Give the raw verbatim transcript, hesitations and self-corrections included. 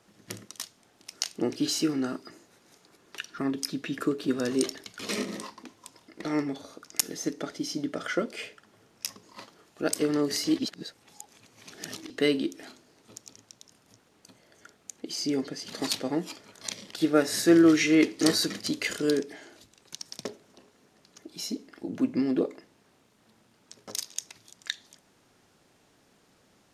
Donc ici on a genre de petit picot qui va aller dans cette partie ici du pare-choc. Voilà, et on a aussi ici un peg ici en plastique transparent qui va se loger dans ce petit creux ici au bout de mon doigt.